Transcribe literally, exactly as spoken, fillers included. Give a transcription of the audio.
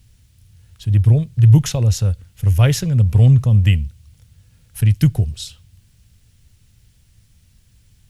So die, bron, die boek sal as 'n verwysing en 'n bron kan dien vir die toekoms.